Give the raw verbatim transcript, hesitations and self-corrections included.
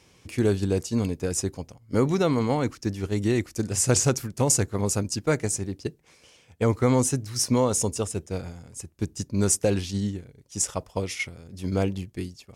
vécu la vie latine, on était assez contents. Mais au bout d'un moment, écouter du reggae, écouter de la salsa tout le temps, ça commence un petit peu à casser les pieds. Et on commençait doucement à sentir cette, euh, cette petite nostalgie euh, qui se rapproche euh, du mal du pays, tu vois.